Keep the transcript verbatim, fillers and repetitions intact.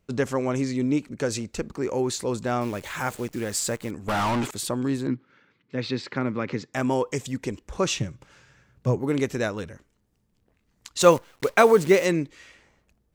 a different one. He's unique because he typically always slows down like halfway through that second round for some reason. That's just kind of like his M O if you can push him. But we're going to get to that later. So with Edwards getting